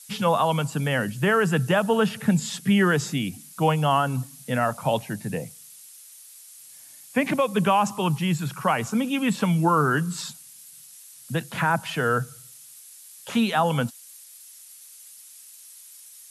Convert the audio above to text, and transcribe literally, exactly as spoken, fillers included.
elements of marriage. There is a devilish conspiracy going on in our culture today. Think about the gospel of Jesus Christ. Let me give you some words that capture key elements.